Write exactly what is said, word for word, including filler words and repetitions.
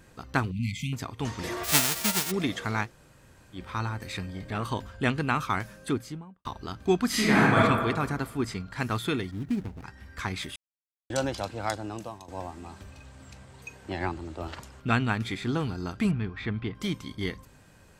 了，但无奈双脚动不了。后来听见屋里传来噼啪啦的声音，然后两个男孩就急忙跑了。果不其然，晚上回到家的父亲看到碎了一地的碗，开始你说那小屁孩他能端好锅碗吗？你也让他们端。暖暖只是愣了愣，并没有申辩。弟弟也